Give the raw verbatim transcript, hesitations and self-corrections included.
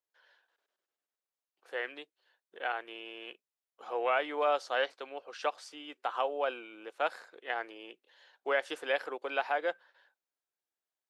فاهمني؟ يعني هو أيوه صحيح طموحه الشخصي تحول لفخ، يعني وقع فيه في الآخر وكل حاجة.